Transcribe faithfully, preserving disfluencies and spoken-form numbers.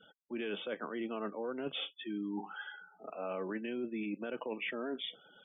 we did a second reading on an ordinance to uh, renew the medical insurance